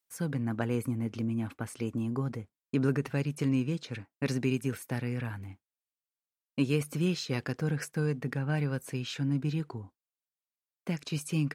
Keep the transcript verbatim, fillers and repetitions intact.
особенно болезненной для меня в последние годы, и благотворительный вечер разбередил старые раны. Есть вещи, о которых стоит договариваться еще на берегу. Так частенько